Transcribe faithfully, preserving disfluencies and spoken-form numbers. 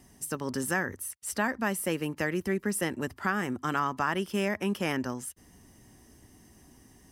Desserts. Start by saving thirty-three percent with Prime on all body care and candles.